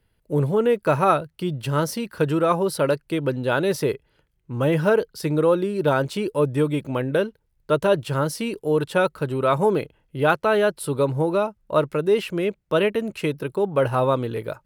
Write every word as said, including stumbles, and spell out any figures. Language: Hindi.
उन्होंने कहा कि झांसी खजुराहो सड़क के बन जाने से मैहर सिंगरौली रांची औद्योगिक मंडल तथा झांसी ओरछा खजुराहो में यातायात सुगम होगा और प्रदेश में पर्यटन क्षेत्र को बढ़ावा मिलेगा।